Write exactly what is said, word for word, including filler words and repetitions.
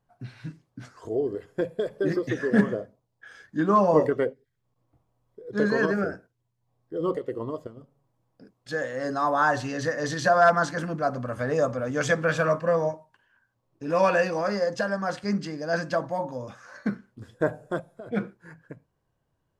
Joder, Y, eso sí que mola, y porque luego, te, sí, te sí, conoce. dime. No, que te conoce, ¿no? Sí, no, va, sí, ese, ese sabe además que es mi plato preferido, pero yo siempre se lo pruebo y luego le digo, oye, échale más kimchi, que le has echado poco.